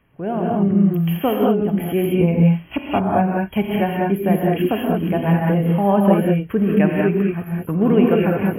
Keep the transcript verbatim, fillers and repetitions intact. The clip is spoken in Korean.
음, 추석은 역시 예, 햇반과 개치가 있어야지 추석 분위기가 나는데 서서히 분위기가 무르익어 가고